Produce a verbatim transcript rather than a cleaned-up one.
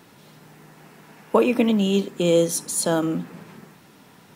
What you're going to need is some